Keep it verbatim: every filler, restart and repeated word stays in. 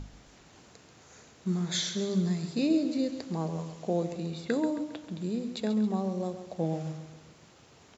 Машина едет, молоко везет детям молоко.